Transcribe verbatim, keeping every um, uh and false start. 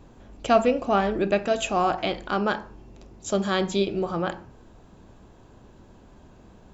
Kevin Kwan Rebecca Chua and Ahmad Sonhadji Mohamad